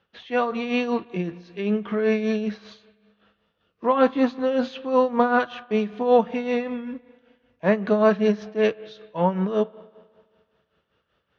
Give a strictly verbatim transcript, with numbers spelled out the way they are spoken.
shall yield its increase. Righteousness will march before him and guide his steps on the